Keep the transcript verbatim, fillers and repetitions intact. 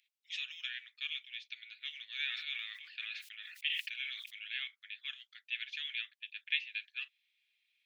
U S A luurelennuki allatulistamine, Lõuna-Korea sõjalaeva põhjalaskmine, pilte lennuvad kuni Jaapani, arvukad diversiooniaktid ja presidendi tapp.